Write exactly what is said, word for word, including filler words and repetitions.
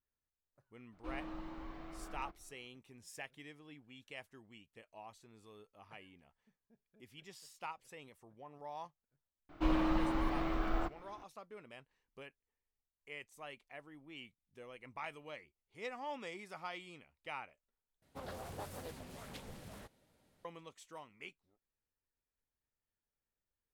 When Brett stops saying consecutively week after week that Austin is a, a hyena, if he just stopped saying it for one Raw, one Raw, I'll stop doing it, man. But it's like every week they're like, and by the way, hit home that he's a hyena. Got it. Roman looks strong. Make